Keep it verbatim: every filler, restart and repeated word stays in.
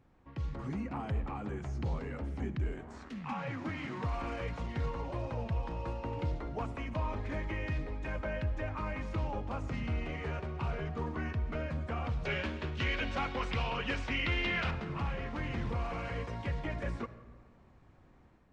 Wie ei alles Neue findet. I rewrite you. Was die Woche in der Welt, der Ei so passiert. Algorithmen dachten, jeden Tag was Neues hier. I rewrite, jetzt geht es so.